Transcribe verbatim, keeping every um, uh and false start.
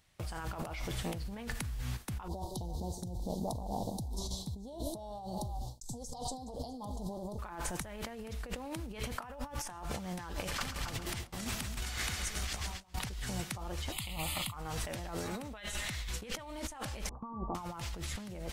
Ցանկաբաշխություն մենք ագահ չենք մեզ մտնել բավարարը։ Եվ ես կարծում եմ, որ այն մարդը, որը որ կայացած է իր երկրում, եթե կարողացավ ունենալ երկրագիտություն, բառը չէ, կանանց է վերաբերվում, բայց եթե ունեցավ այդքան տղամարդկություն եւ